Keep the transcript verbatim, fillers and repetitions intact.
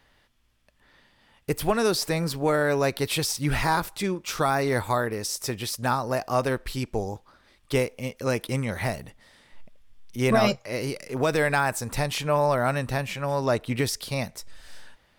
it's one of those things where like, it's just, you have to try your hardest to just not let other people get in, like in your head, you know, right. Whether or not it's intentional or unintentional, like you just can't.